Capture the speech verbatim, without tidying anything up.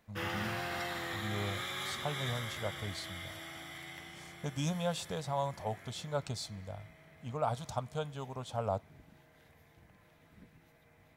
우리의 삶의 현실 앞에 있습니다. 느헤미야 시대의 상황은 더욱더 심각했습니다. 이걸 아주 단편적으로 잘